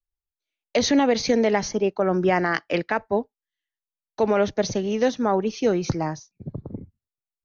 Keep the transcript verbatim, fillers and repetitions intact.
Es una versión de la serie colombiana "El Capo", como Los perseguidos Mauricio Islas.